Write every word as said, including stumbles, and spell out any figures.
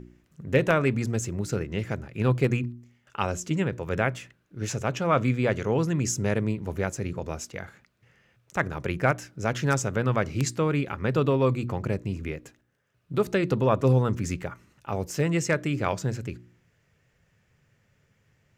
Detaily by sme si museli nechať na inokedy, ale stihneme povedať, že sa začala vyvíjať rôznymi smermi vo viacerých oblastiach. Tak napríklad začína sa venovať histórii a metodológii konkrétnych vied. Dovtedy to bola dlho len fyzika, ale od sedemdesiatych a osemdesiatych